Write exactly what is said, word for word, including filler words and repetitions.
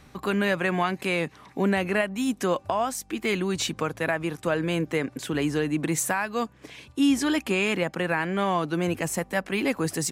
Con noi avremo anche un gradito ospite, lui ci porterà virtualmente sulle isole di Brissago, isole che riapriranno domenica sette aprile, questo è